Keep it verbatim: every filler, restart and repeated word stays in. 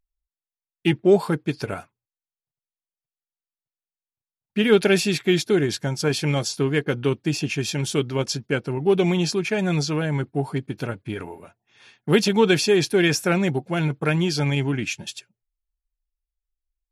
Эпоха Петра. Период российской истории с конца семнадцатого века до тысяча семьсот двадцать пятого года мы не случайно называем эпохой Петра Первого. В эти годы вся история страны буквально пронизана его личностью.